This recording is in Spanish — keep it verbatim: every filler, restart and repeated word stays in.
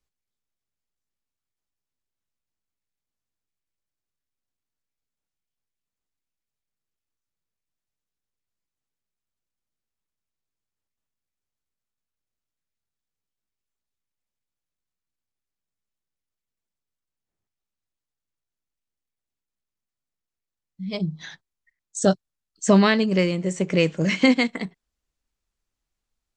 So- somos el ingrediente secreto.